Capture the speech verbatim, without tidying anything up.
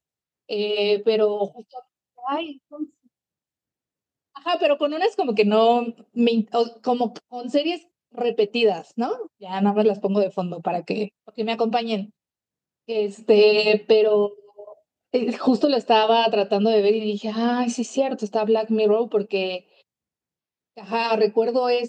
Eh, pero justo ay, son ajá, pero con unas como que no me in o como con series repetidas, ¿no? Ya nada más las pongo de fondo para que para que me acompañen. Este, pero, eh, justo lo estaba tratando de ver y dije: "Ay, sí es cierto, está Black Mirror", porque, ajá, recuerdo